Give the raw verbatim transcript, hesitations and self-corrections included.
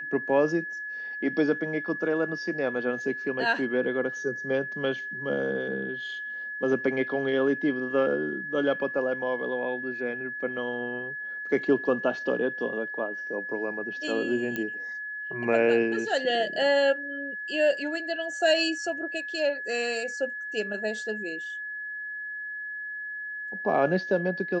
de propósito, e depois apanhei com o trailer no cinema. Já não sei que filme é que fui ver agora recentemente, mas, mas, mas apanhei com ele e tive de, de olhar para o telemóvel ou algo do género, para não... porque aquilo conta a história toda, quase, que é o problema dos trailers e... hoje em dia. Mas, mas olha, hum, eu, eu ainda não sei sobre o que é que é, é sobre que tema desta vez. Opa, honestamente, o que,